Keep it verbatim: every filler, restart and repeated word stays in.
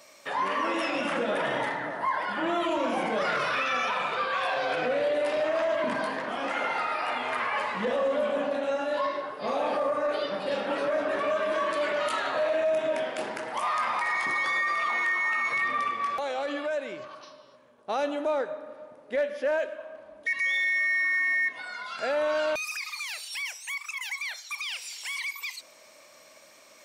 On your mark, get set, and